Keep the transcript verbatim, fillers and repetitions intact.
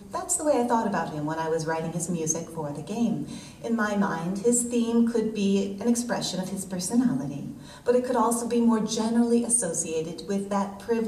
That's the way I thought about him when I was writing his music for the game. In my mind, his theme could be an expression of his personality, but it could also be more generally associated with that privilege